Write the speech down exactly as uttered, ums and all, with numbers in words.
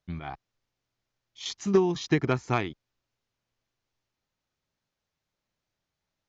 は出動してください。